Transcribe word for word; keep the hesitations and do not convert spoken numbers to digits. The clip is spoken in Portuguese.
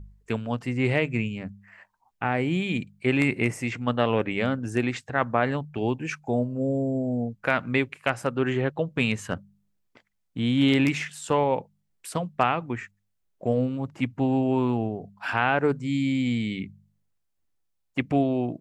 Tem um monte de regrinha. Aí, ele, esses Mandalorianos, eles trabalham todos como ca- meio que caçadores de recompensa. E eles só são pagos com o tipo raro de tipo